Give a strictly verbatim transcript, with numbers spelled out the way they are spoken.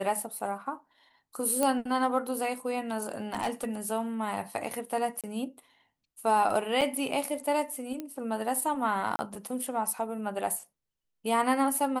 المدرسة بصراحة. خصوصا ان انا برضو زي اخويا نز- نقلت النظام في اخر ثلاث سنين. فاوريدي اخر ثلاث سنين في المدرسة ما قضيتهمش مع اصحاب المدرسة. يعني انا مثلا ما